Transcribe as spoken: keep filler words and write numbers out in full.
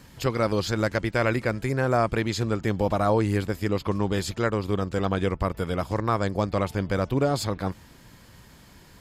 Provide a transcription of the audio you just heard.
ocho grados en la capital alicantina. La previsión del tiempo para hoy es de cielos con nubes y claros durante la mayor parte de la jornada. En cuanto a las temperaturas, alcanzan